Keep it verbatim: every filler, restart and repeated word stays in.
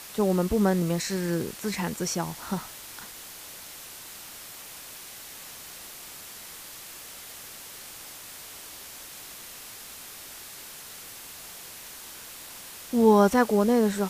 就我们部门里面是自产自销哈。我在国内的时候，